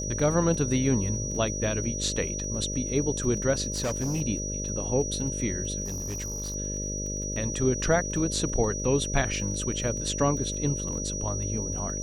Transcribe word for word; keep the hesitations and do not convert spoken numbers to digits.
The government of the Union, like that of each state, must be able to address itself immediately to the hopes and fears of individuals, and to attract to its support those passions which have the strongest influence upon the human heart.